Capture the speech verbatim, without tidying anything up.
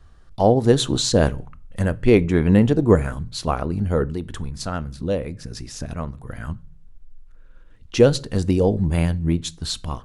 All this was settled, and a pig driven into the ground, slyly and hurriedly between Simon's legs as he sat on the ground. Just as the old man reached the spot,